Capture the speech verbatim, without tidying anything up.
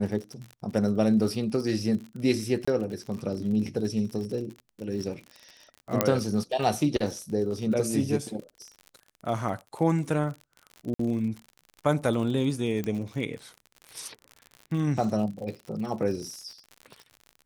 En efecto, apenas valen doscientos diecisiete dólares contra los mil trescientos del televisor. A ver, Entonces nos quedan las sillas de las doscientos diecisiete sillas, dólares. ajá, contra un pantalón Levi's de, de mujer. Mm, Pantalón recto. No, pero es,